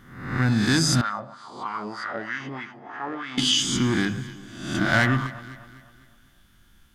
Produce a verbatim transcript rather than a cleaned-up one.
And this now allows a really poorly suited agriculture